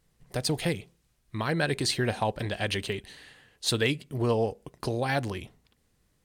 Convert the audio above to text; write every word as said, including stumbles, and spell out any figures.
That's okay. MyMedic is here to help and to educate. So they will gladly